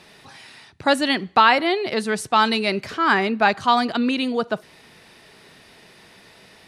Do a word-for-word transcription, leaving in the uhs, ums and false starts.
President Biden is responding in kind by calling a meeting with the